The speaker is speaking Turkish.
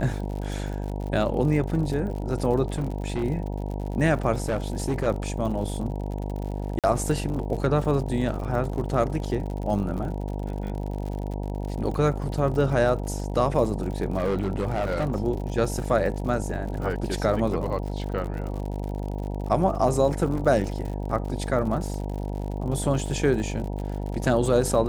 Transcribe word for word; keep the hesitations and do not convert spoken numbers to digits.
Yani onu yapınca zaten orada tüm şeyi ne yaparsa yapsın istediği kadar pişman olsun. Ya aslında şimdi o kadar fazla dünya hayat kurtardı ki Omni-Man. Şimdi o kadar kurtardığı hayat daha fazladır yüksek ama öldürdüğü hayattan evet. da bu justify etmez yani. Evet, haklı çıkarmaz onu. Haklı çıkarmıyor. Ama azaltır mı belki. Haklı çıkarmaz. Ama sonuçta şöyle düşün. Bir tane uzaylı saldırı